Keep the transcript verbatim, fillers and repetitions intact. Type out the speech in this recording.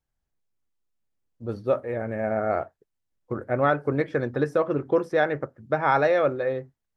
بالظبط يعني. آه، كل- انواع الكونكشن انت لسه واخد الكورس يعني فبتتباهى عليا ولا ايه؟